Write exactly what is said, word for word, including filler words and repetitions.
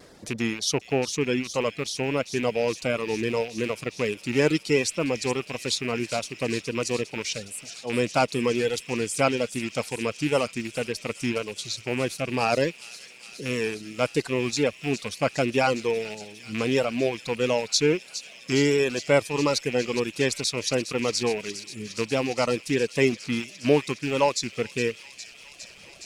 di soccorso ed aiuto alla persona che una volta erano meno, meno frequenti. Vi è richiesta maggiore professionalità, assolutamente maggiore conoscenza. Ha aumentato in maniera esponenziale l'attività formativa, l'attività addestrativa, non ci si può mai fermare. Eh, la tecnologia appunto sta cambiando in maniera molto veloce e le performance che vengono richieste sono sempre maggiori. Dobbiamo garantire tempi molto più veloci perché